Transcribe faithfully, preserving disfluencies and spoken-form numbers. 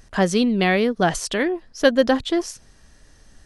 "Cousin Mary Leicester?" said the Duchess.